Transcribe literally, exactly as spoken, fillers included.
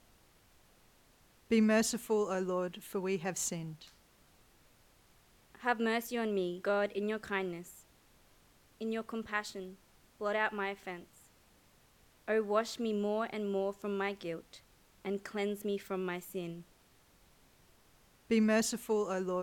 Be merciful, O Lord, for we have sinned. Have mercy on me, God, in your kindness. In your compassion, blot out my offense. O wash me more and more from my guilt, and cleanse me from my sin. Be merciful, O Lord.